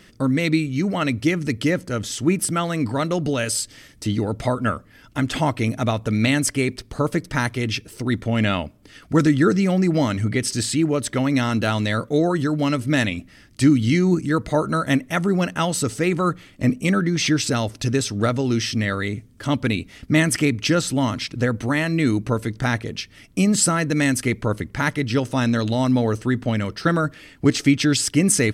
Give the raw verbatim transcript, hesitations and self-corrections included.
Or maybe you want to give the gift of sweet-smelling Grundle bliss to your partner. I'm talking about the Manscaped Perfect Package three point oh. Whether you're the only one who gets to see what's going on down there or you're one of many, do you, your partner, and everyone else a favor and introduce yourself to this revolutionary company. Manscaped just launched their brand new Perfect Package. Inside the Manscaped Perfect Package, you'll find their Lawnmower three point oh trimmer, which features skin-safe